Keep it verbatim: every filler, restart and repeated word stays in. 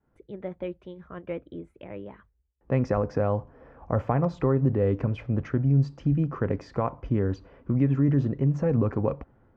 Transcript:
in the thirteen hundred East area. Thanks, Alexel. Our final story of the day comes from the Tribune's T V critic Scott Pearce, who gives readers an inside look at what